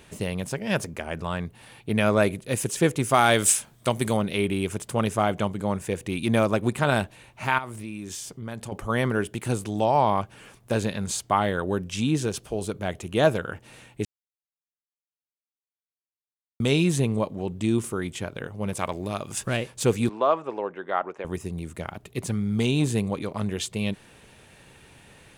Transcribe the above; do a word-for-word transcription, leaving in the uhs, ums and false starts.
thing. It's like, eh, it's a guideline. You know, like if it's fifty-five, don't be going eighty. If it's twenty-five, don't be going fifty. You know, like we kind of have these mental parameters because law doesn't inspire, where Jesus pulls it back together. It's amazing what we'll do for each other when it's out of love. Right. So if you love the Lord your God with everything you've got, it's amazing what you'll understand.